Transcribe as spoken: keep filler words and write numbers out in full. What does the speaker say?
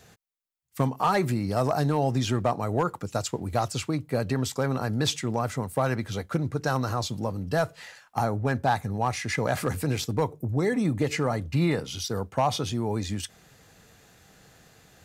From Ivy, I know all these are about my work, but that's what we got this week. Uh, dear Mister Klavan, I missed your live show on Friday because I couldn't put down The House of Love and Death. I went back and watched your show after I finished the book. Where do you get your ideas? Is there a process you always use?